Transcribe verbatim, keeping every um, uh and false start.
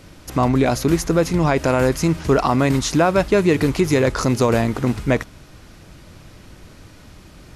Մամուլի ասուլիս տվեցին ու հայտարարեցին, որ ամեն ինչ լավ է եւ երկնքից երեք խնձոր է ընկնում։